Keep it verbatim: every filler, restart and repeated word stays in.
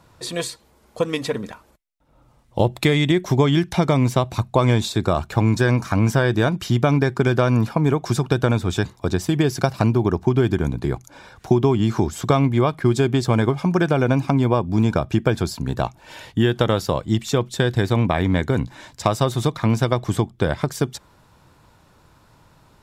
에스뉴스 권민철입니다. 업계 일 위 국어 일 타 강사 박광열 씨가 경쟁 강사에 대한 비방 댓글을 단 혐의로 구속됐다는 소식 어제 씨비에스가 단독으로 보도해드렸는데요. 보도 이후 수강비와 교재비 전액을 환불해달라는 항의와 문의가 빗발쳤습니다. 이에 따라서 입시업체 대성 마이맥은 자사소속 강사가 구속돼 학습